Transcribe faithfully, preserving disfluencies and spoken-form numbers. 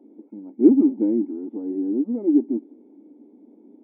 This is dangerous right here. This is going to get this